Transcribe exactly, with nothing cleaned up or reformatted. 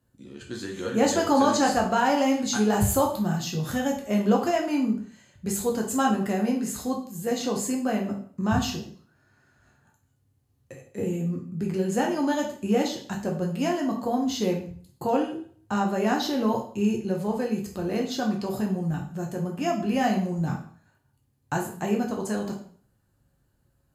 יש בזה היגיון. יש מקומות שאתה בא אליהם בשביל לעשות משהו, אחרת הם לא קיימים בזכות עצמם, הם קיימים בזכות זה שעושים בהם משהו. בגלל זה אני אומרת, יש, אתה מגיע למקום שכל ההוויה שלו היא לבוא ולהתפלל שם מתוך אמונה, ואתה מגיע בלי האמונה. אז האם אתה רוצה אותה